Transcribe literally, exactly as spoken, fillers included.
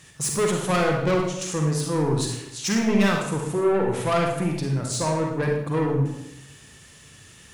A spurt of fire belched from his hose, streaming out for four or five feet in a solid red cone.